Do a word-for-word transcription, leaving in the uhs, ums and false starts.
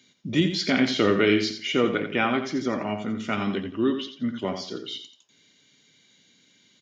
Deep sky surveys show that galaxies are often found in groups and clusters.